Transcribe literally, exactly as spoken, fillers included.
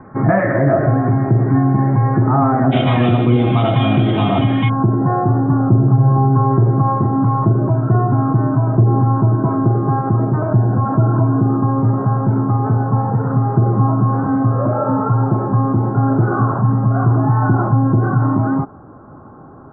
Hei, ayo. Ah, ada kawan yang marah di malam.